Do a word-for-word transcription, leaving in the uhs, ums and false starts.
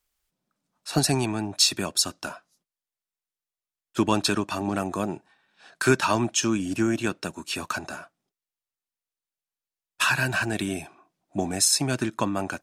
선생님은 집에 없었다. 두 번째로 방문한 건 그 다음 주 일요일이었다고 기억한다. 파란 하늘이 몸에 스며들 것만 같던